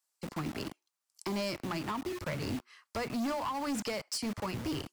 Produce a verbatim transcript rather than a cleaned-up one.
to point B. And it might not be pretty, but you'll always get to point B.